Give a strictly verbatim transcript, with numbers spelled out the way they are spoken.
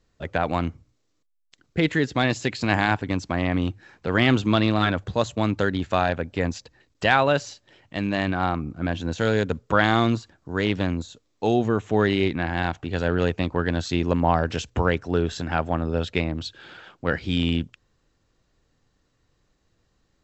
Like that one. Patriots minus six and a half against Miami. The Rams money line of plus one thirty-five against Dallas. And then um, I mentioned this earlier, the Browns, Ravens over forty-eight and a half, because I really think we're going to see Lamar just break loose and have one of those games where he